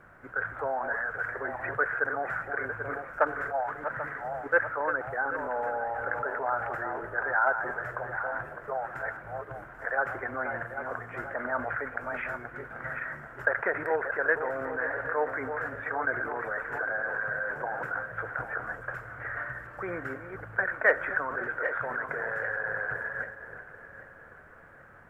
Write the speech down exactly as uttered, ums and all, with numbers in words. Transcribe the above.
di persone, perché poi si può essere mostri in tanti modi, di persone che hanno perpetuato dei, dei reati nei confronti di donne, dei reati che noi oggi chiamiamo femminicidi, perché rivolti alle donne proprio in funzione del loro essere donna, sostanzialmente. Quindi perché ci sono delle persone che